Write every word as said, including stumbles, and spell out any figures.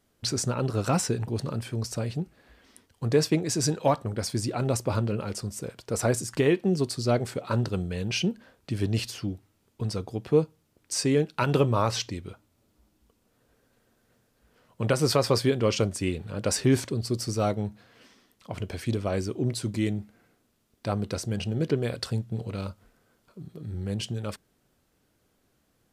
Es ist eine andere Rasse in großen Anführungszeichen. Und deswegen ist es in Ordnung, dass wir sie anders behandeln als uns selbst. Das heißt, es gelten sozusagen für andere Menschen, die wir nicht zu unserer Gruppe zählen, andere Maßstäbe. Und das ist was, was wir in Deutschland sehen. Das hilft uns sozusagen auf eine perfide Weise umzugehen, damit, dass Menschen im Mittelmeer ertrinken oder Menschen in Afrika.